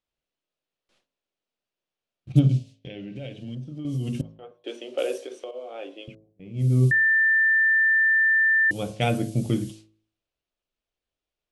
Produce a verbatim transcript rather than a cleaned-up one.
É verdade, muitos dos últimos que eu assisti assim parece que é só, ai, gente morrendo, uma casa com coisa que